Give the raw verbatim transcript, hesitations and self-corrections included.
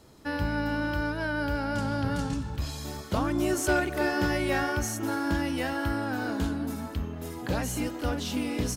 То не зорька ясная гасит очи